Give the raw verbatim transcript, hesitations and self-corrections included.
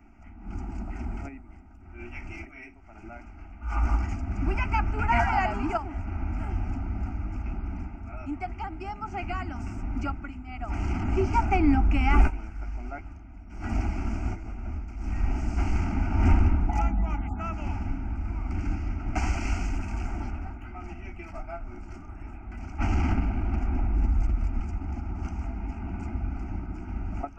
Ya que güey, para el lago. ¡Voy a capturar al anillo! Intercambiemos regalos. Yo primero. Fíjate en lo que hace. ¡Banco avistado! Mami, yo quiero bajar.